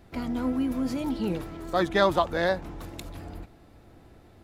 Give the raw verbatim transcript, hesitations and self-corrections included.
I know we was in here. Those girls up there,